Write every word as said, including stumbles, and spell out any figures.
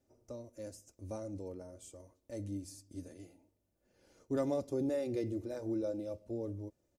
ezt vándorlása egész idején. Uram, attól, hogy ne engedjük lehullani a porból